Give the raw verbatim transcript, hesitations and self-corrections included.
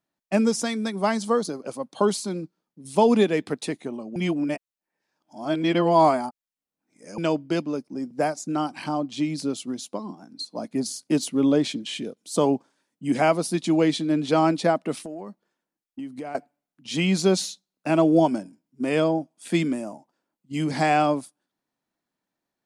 And the same thing, vice versa. If a person voted a particular way, no, biblically, that's not how Jesus responds. Like it's it's relationship. So you have a situation in John chapter four. You've got Jesus and a woman, male, female. You have